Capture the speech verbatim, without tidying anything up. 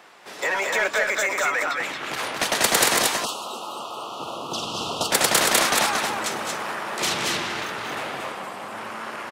Enemy care package incoming.